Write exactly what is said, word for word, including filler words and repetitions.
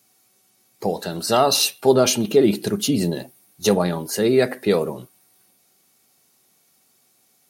"Potem zaś podasz mi kielich trucizny, działającej jak piorun."